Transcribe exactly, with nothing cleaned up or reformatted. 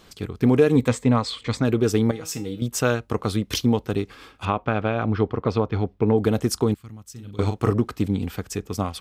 Ty moderní testy nás v současné době zajímají asi nejvíce, prokazují přímo tedy H P V a můžou prokazovat jeho plnou genetickou informaci nebo jeho produktivní infekci. To znamená,